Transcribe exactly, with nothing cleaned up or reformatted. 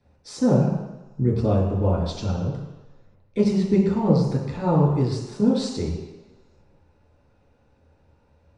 "Sir," replied the wise child, "it is because the cow is thirsty."